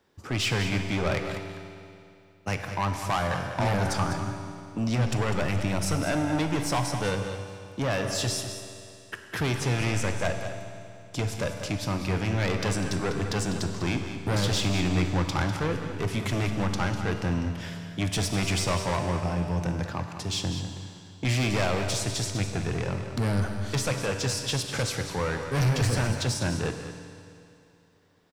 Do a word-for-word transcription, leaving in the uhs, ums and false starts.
pretty sure you'd be like, like on fire all yeah. the time. And you don't have to worry about anything else. And, and maybe it's also the, yeah, it's just creativity is like that gift that keeps on giving, right? It doesn't, it doesn't deplete. Right. It's just you need to make more time for it. If you can make more time for it, then you've just made yourself a lot more valuable than the competition. Usually, yeah, we just just make the video. Yeah. Just like that. Just just press record. just send, just send it.